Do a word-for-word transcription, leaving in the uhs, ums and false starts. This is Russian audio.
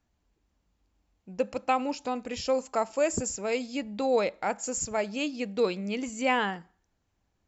да потому что он пришел в кафе со своей едой от со своей едой нельзя